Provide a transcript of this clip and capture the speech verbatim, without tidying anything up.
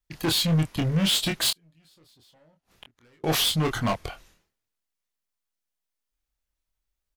sie mit den Mystics in dieser Saison die Playoffs nur knapp.